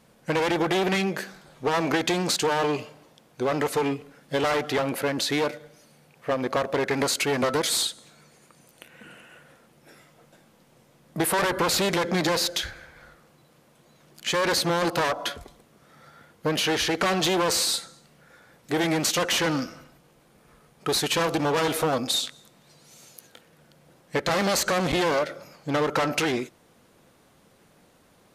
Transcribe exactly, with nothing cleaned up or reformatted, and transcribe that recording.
And a very good evening, warm greetings to all the wonderful elite young friends here from the corporate industry and others. Before I proceed, let me just share a small thought. When Sri Srikantji was giving instruction to switch off the mobile phones, a time has come here in our country